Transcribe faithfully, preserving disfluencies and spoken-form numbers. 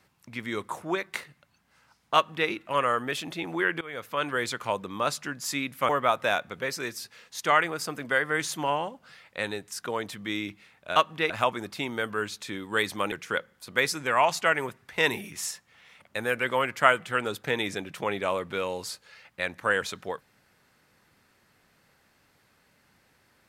give you a quick update on our mission team. We're doing a fundraiser called the Mustard Seed Fund. More about that, but basically it's starting with something very, very small, and it's going to be an update helping the team members to raise money for their trip. So basically they're all starting with pennies, and then they're going to try to turn those pennies into twenty dollar bills and prayer support.